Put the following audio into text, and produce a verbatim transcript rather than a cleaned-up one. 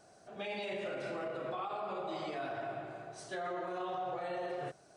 Main entrance, we're at the bottom of the uh, stairwell, right at